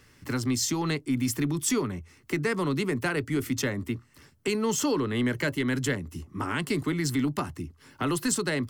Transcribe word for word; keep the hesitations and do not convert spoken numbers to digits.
trasmissione e distribuzione, che devono diventare più efficienti. E non solo nei mercati emergenti, ma anche in quelli sviluppati. Allo stesso tempo,